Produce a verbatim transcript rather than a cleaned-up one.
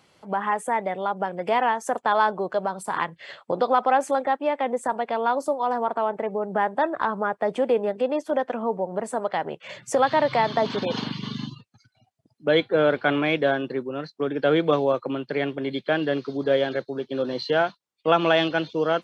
bahasa dan lambang negara, serta lagu kebangsaan. Untuk laporan selengkapnya akan disampaikan langsung oleh wartawan Tribun Banten, Ahmad Tajudin, yang kini sudah terhubung bersama kami. Silakan rekan Tajudin. Baik rekan Mei dan Tribuners, perlu diketahui bahwa Kementerian Pendidikan dan Kebudayaan Republik Indonesia telah melayangkan surat